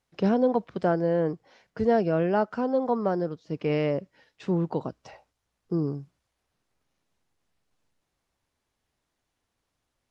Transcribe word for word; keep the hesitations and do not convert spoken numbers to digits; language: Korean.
이렇게 하는 것보다는 그냥 연락하는 것만으로도 되게 좋을 것 같아. 응,